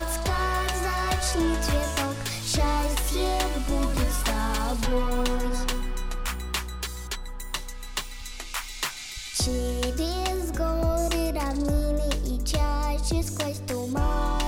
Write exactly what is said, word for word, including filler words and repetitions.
сказочный цветок, счастье будет с тобой. Через горы, равнины и чащи, сквозь туман